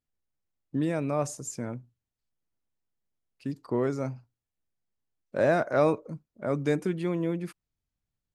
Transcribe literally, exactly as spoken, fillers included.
Minha Nossa Senhora, que coisa. É, é, o, é o dentro de um ninho de